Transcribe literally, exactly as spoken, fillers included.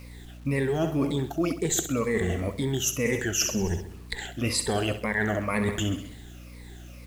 nel luogo in cui esploreremo i misteri più oscuri, le storie paranormali più